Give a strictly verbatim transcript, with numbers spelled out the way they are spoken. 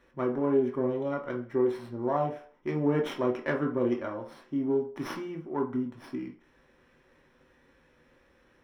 My boy is growing up and rejoices in life, in which, like everybody else, he will deceive or be deceived.